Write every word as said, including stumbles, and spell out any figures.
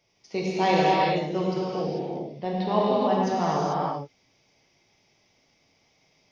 Stay silent and slow to fall, then to open one's mouth.